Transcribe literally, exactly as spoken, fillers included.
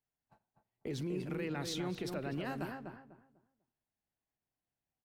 Es mi relación que está dañada.